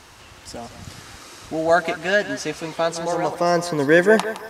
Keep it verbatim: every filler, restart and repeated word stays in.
So we'll work it good and see if we can find some more. I'm gonna find some in the river.